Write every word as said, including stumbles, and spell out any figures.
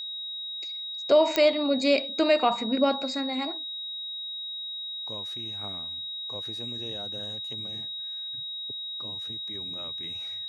तो फिर मुझे, तुम्हें कॉफी भी बहुत पसंद है ना? कॉफ़ी, हाँ। कॉफ़ी से मुझे याद आया कि मैं कॉफ़ी पीऊंगा अभी।